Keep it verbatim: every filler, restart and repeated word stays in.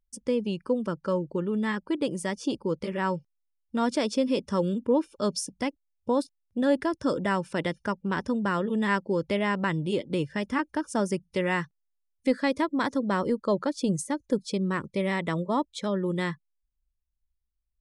T vì cung và cầu của Luna quyết định giá trị của Terra. Nó chạy trên hệ thống Proof of Stake Post, nơi các thợ đào phải đặt cọc mã thông báo Luna của Terra bản địa để khai thác các giao dịch Terra. Việc khai thác mã thông báo yêu cầu các trình xác thực trên mạng Terra đóng góp cho Luna.